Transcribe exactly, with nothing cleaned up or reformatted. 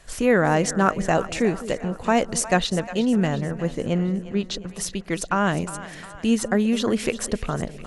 Theorize not without truth that in quiet discussion of any matter within reach of the speaker's eyes, these are usually fixed upon it,